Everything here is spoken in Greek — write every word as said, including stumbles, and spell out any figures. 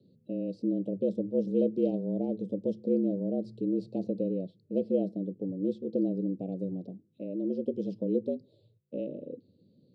ε, στην νοοτροπία στο πώς βλέπει η αγορά και στο πώς κρίνει η αγορά τις κινήσεις κάθε εταιρείας. Δεν χρειάζεται να το πούμε εμείς, ούτε να δίνουμε παραδείγματα. Ε, νομίζω ότι όποιος ασχολείται, ε,